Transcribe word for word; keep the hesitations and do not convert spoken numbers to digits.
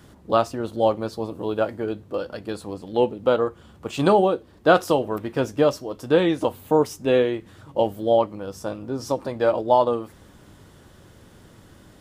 Last year's Vlogmas wasn't really that good, but I guess it was a little bit better. But you know what? That's over, because guess what? Today is the first day of Vlogmas, and this is something that a lot of